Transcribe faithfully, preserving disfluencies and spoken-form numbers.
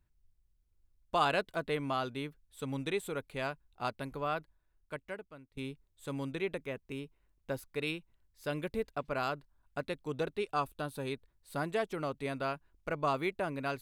ਭਾਰਤ ਅਤੇ ਮਾਲਦੀਵ ਸਮੁੰਦਰੀ ਸੁਰੱਖਿਆ, ਆਤੰਕਵਾਦ, ਕੱਟੜਪੰਥੀ, ਸਮੁੰਦਰੀ ਡਕੈਤੀ, ਤਸਕਰੀ, ਸੰਗਠਿਤ ਅਪਰਾਧ ਅਤੇ ਕੁਦਰਤੀ ਆਫ਼ਤਾਂ ਸਹਿਤ ਸਾਂਝਾ ਚੁਣੌਤੀਆਂ ਦਾ ਪ੍ਰਭਾਵੀ ਢੰਗ ਨਾਲ